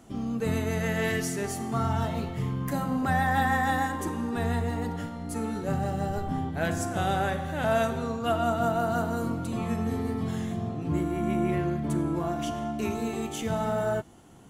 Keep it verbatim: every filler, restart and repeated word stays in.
This is my commandment, to love as I have loved you. Kneel to wash each other.